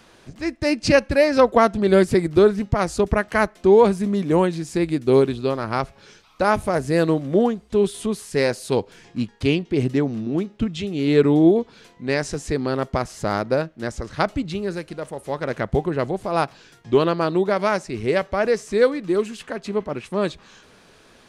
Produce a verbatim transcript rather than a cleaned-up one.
Tem, tinha três ou quatro milhões de seguidores e passou para quatorze milhões de seguidores, Dona Rafa. Tá fazendo muito sucesso. E quem perdeu muito dinheiro nessa semana passada, nessas rapidinhas aqui da fofoca, daqui a pouco eu já vou falar, Dona Manu Gavassi reapareceu e deu justificativa para os fãs.